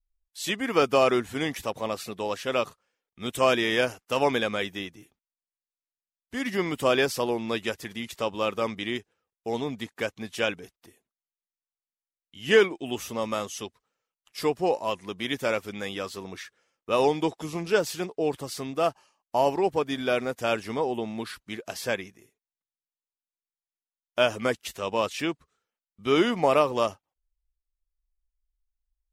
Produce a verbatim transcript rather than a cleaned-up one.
Sibir və Darülfünün kitabxanasını dolaşaraq mütaliəyə davam eləməkdə idi. Bir gün mütaliə salonuna gətirdiyi kitablardan biri onun diqqətini cəlb etdi. Yel ulusuna mənsub Çopo adlı biri tərəfindən yazılmış və on doqquzuncu əsrin ortasında Avropa dillərinə tərcümə olunmuş bir əsər idi. Əhməd kitabı açıb, böyük maraqla